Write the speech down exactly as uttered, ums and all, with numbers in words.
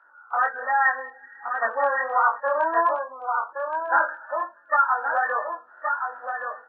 رجلان تقوم وأفطروا فالخف أوله